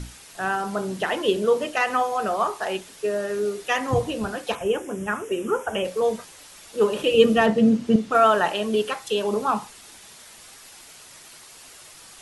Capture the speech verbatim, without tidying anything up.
à, mình trải nghiệm luôn cái cano nữa, tại uh, cano khi mà nó chạy á, mình ngắm biển rất là đẹp luôn. Ví dụ khi em ra Vin, Vinpearl là em đi cáp treo đúng không,